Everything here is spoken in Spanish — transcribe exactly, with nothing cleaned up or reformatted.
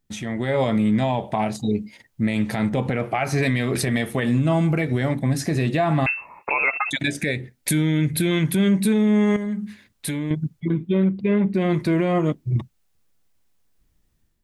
Weón, y no, parce, me encantó, pero parce, se me, se me fue el nombre, weón, ¿cómo es que se llama? Es que tun, tun, tun, tun, tun, tun, tun, tun, tun, tururú.